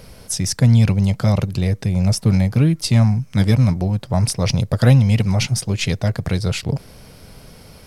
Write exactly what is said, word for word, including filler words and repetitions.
и сканирование карт для этой настольной игры, тем, наверное, будет вам сложнее. По крайней мере, в нашем случае так и произошло.